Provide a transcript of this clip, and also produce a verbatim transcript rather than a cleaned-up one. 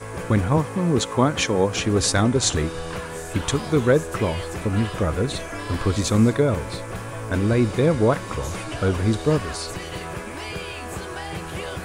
When Hoffmann was quite sure she was sound asleep, he took the red cloth from his brothers and put it on the girls, and laid their white cloth over his brothers.